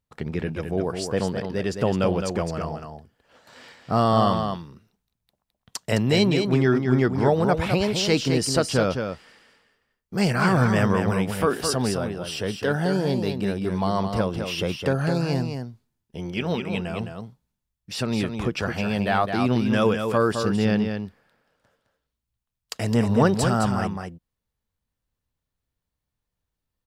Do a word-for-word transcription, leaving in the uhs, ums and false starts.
fucking get a get divorce. A divorce. They don't. They, don't, they just they don't just know what's, know what's going, going on. on. Um, and then, and then you, when you're when you're, when you're growing, growing up, handshaking is such a man. I remember, I remember when, when first somebody like, like shake their hand. hand. They, you know, your mom tells you shake their hand, and you don't, you know, you know, you suddenly you put your hand out. You don't know at first, and then, and then one time my